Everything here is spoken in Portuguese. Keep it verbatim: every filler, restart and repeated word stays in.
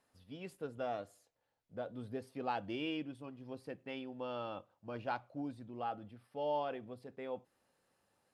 vistas das, da- dos desfiladeiros, onde você tem uma, uma jacuzzi do lado de fora e você tem a